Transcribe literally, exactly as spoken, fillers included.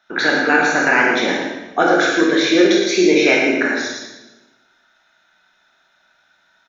exemplars de granja o d'explotacions cinegètiques.